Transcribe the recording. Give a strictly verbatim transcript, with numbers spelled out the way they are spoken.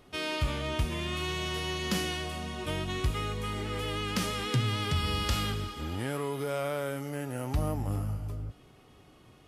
Не ругай меня, мама,